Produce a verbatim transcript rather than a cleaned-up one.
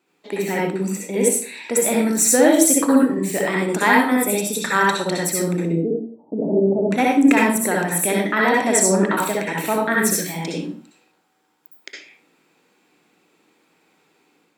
bei Booth ist, dass er nur zwölf Sekunden für eine dreihundertsechzig Grad Rotation benötigt, um einen kompletten Ganzkörperscan aller Personen auf der Plattform anzufertigen.